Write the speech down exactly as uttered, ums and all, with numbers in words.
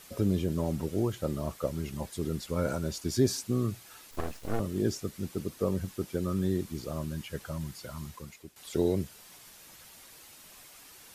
hatte mich enorm beruhigt. Danach kam ich noch zu den zwei Anästhesisten. Ja, wie ist das mit der Betäubung? Ich habe das ja noch nie. Die sagen, Mensch, hier kam uns ja eine Konstruktion.